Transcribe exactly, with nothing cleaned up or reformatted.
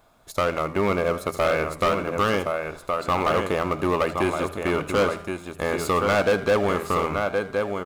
started on doing it ever since I had started the brand. So I'm like, okay, I'm gonna do it like this just to build trust. And so now that that went from